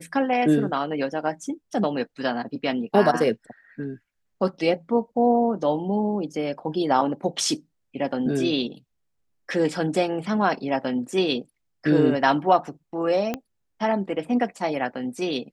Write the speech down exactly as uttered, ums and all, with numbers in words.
스칼렛으로 음. 나오는 여자가 진짜 너무 예쁘잖아, 비비안 어, 맞아, 리가. 예뻐. 음, 그것도 예쁘고, 너무 이제 거기 나오는 음, 복식이라든지, 그 전쟁 상황이라든지, 그 음, 남부와 북부의 사람들의 생각 차이라든지,